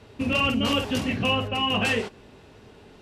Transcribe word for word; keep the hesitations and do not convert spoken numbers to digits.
नाच सिखाता है।